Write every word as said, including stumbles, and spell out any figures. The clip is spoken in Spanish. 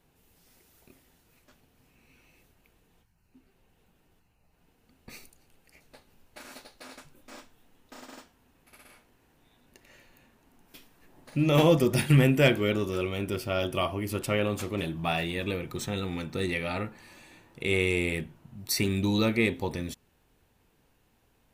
No, totalmente de acuerdo, totalmente. O sea, el trabajo que hizo Xabi Alonso con el Bayer Leverkusen en el momento de llegar, eh, sin duda que potenció